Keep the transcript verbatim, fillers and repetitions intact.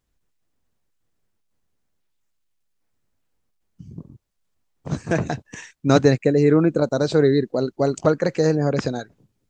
No, tienes que elegir uno y tratar de sobrevivir. ¿Cuál, cuál, cuál crees que es el mejor escenario?